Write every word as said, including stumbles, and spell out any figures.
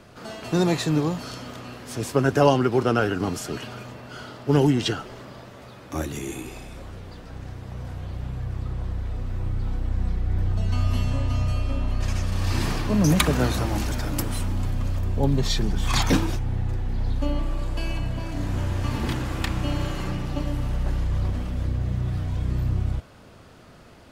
Ne demek şimdi bu? Ses bana devamlı buradan ayrılmamı söylüyor. Ona uyuyacağım. Ali. Bunu ne kadar zamandır tanıyorsun? on beş yıldır.